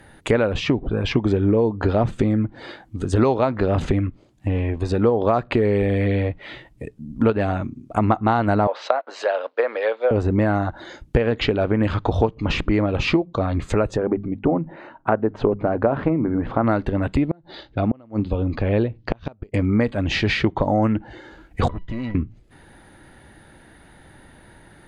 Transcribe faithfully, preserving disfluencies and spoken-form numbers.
מקל על השוק. השוק זה לא גרפים, וזה לא רק גרפים, וזה לא רק, לא יודע, מה ההנהלה עושה, זה הרבה מעבר, זה מהפרק של להבין איך הכוחות משפיעים על השוק, האינפלציה, ריבית מיתון, עד לתשואות לאג"חים, ובמבחן האלטרנטיבה, והמון המון דברים כאלה. ככה באמת אנשי שוק ההון איכותיים